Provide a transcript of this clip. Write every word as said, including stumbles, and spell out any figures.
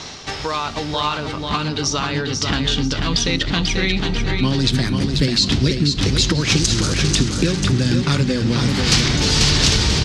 brought a lot of undesired attention to Osage country. Molly's family faced blatant extortion to bilk them out of their wealth.